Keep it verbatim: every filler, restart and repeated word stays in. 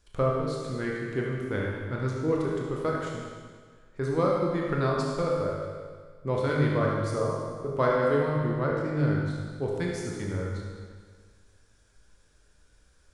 purpose to make a given thing and has brought it to perfection. His work will be pronounced perfect, not only by himself, but by everyone who rightly knows or thinks that he knows.